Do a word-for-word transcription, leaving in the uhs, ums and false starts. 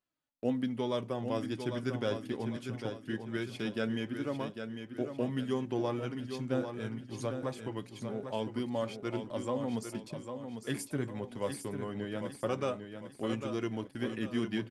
on bin dolardan vazgeçebilir belki. Onun için çok büyük bir şey gelmeyebilir ama o on milyon dolarların içinden uzaklaşmamak için, o aldığı maaşların azalmaması için ekstra bir motivasyonla oynuyor. Yani para da oyuncuları motive ediyor diye